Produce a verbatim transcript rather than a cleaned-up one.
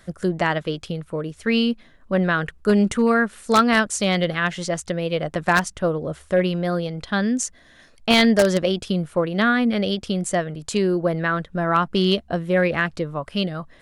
include that of eighteen forty-three, when Mount Guntur flung out sand and ashes estimated at the vast total of thirty million tons, and those of eighteen forty-nine and eighteen seventy-two, when Mount Merapi, a very active volcano,